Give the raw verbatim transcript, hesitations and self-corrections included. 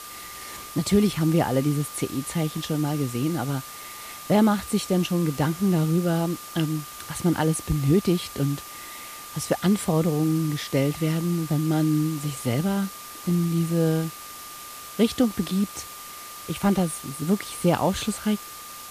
Natürlich haben wir alle dieses C E-Zeichen schon mal gesehen, aber wer macht sich denn schon Gedanken darüber, ähm, was man alles benötigt und was für Anforderungen gestellt werden, wenn man sich selber in diese Richtung begibt? Ich fand das wirklich sehr aufschlussreich.